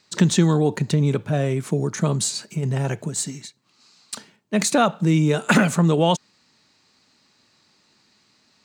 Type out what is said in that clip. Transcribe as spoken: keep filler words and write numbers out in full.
consumer will continue to pay for Trump's inadequacies. Next up, the uh, from the Wall Street